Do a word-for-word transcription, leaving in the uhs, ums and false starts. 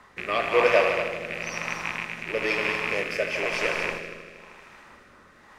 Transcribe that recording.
Do not go to heaven living in sexual sin.